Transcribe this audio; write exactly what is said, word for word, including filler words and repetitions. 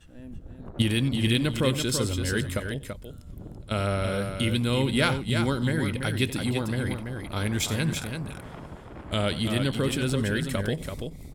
You didn't you didn't approach this as a married couple. Uh, even though, yeah, you weren't married. I get that you weren't married. I understand that. Uh, you didn't approach it as a married couple.